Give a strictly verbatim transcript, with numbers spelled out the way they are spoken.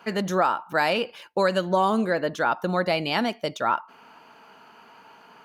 the drop, right? Or the longer the drop, the more dynamic the drop.